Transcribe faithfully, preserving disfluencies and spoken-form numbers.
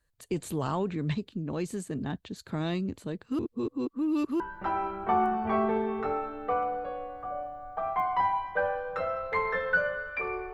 it's loud. You're making noises and not just crying. It's like, hoo, hoo, hoo, hoo, hoo.